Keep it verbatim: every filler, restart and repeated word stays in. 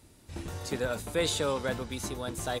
to the official Red Bull B C one Cypher